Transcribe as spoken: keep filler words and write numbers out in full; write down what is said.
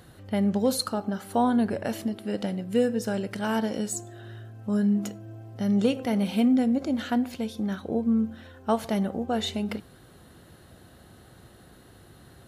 dein Brustkorb nach vorne geöffnet wird, deine Wirbelsäule gerade ist und dann leg deine Hände mit den Handflächen nach oben auf deine Oberschenkel